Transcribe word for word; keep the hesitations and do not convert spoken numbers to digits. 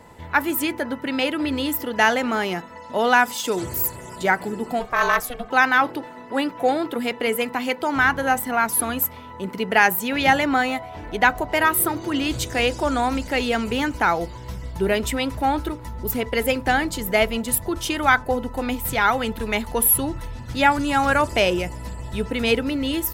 A visita do primeiro-ministro da Alemanha, Olaf Scholz. De acordo com o Palácio do Planalto, o encontro representa a retomada das relações entre Brasil e Alemanha e da cooperação política, econômica e ambiental. Durante o encontro, os representantes devem discutir o acordo comercial entre o Mercosul e a União Europeia. E o primeiro-ministro